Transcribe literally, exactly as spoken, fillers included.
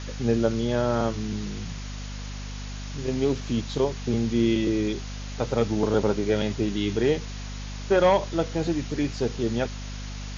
nella mia, nel mio ufficio, quindi a tradurre praticamente i libri, però la casa editrice che mi ha